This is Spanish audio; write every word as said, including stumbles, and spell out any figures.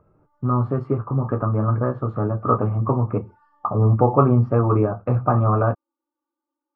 No sé si es como que también las redes sociales protegen como que a un poco la inseguridad española